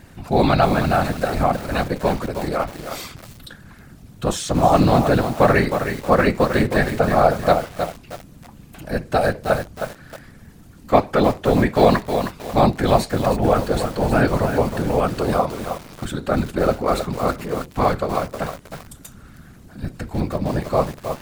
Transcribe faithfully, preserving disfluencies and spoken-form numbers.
huomenna mennään sitten ihan enemmän konkretiaan. Tuossa mä annoin teille pari, pari kotitehtävää, että, että, että, että katsella tuo Mikon kvanttilaskelman luentoista, tuo Lego-robottiluento, ja kysytään nyt vielä, kun äsken kaikki on paikalla, että, että kuinka moni